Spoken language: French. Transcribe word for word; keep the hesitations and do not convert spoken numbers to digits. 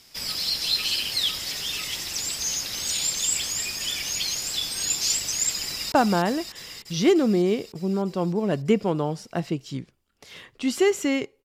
Pas mal, j'ai nommé, roulement de tambour, la dépendance affective. Tu sais, c'est